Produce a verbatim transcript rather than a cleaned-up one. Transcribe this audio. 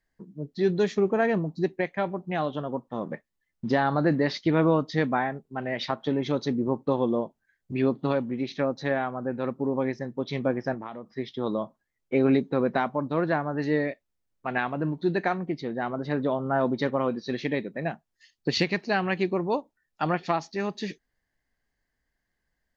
মুক্তিযুদ্ধ শুরু করার আগে মুক্তিযুদ্ধের প্রেক্ষাপট নিয়ে আলোচনা করতে হবে, যে আমাদের দেশ কিভাবে হচ্ছে বায়ান মানে সাতচল্লিশে হচ্ছে বিভক্ত হলো, বিভক্ত হয়ে ব্রিটিশরা হচ্ছে আমাদের ধরো পূর্ব পাকিস্তান, পশ্চিম পাকিস্তান, ভারত সৃষ্টি হলো, এগুলো লিখতে হবে। তারপর ধরো যে আমাদের যে মানে আমাদের মুক্তিযুদ্ধের কারণ কি ছিল, যে আমাদের সাথে যে অন্যায় অবিচার করা হইতেছিল সেটাই তো, তাই না? তো সেক্ষেত্রে আমরা কি করব, আমরা ফার্স্টে হচ্ছে